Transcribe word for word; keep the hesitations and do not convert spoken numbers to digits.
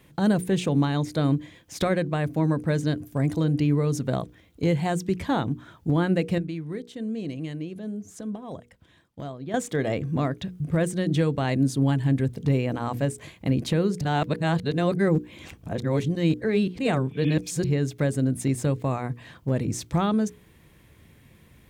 unofficial milestone started by former President Franklin D. Roosevelt. It has become one that can be rich in meaning and even symbolic. Well, yesterday marked President Joe Biden's one hundredth day in office, and he chose to his presidency so far, what he's promised,